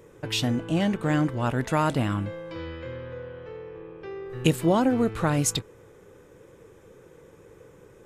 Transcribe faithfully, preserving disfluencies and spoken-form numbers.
and groundwater drawdown. If water were priced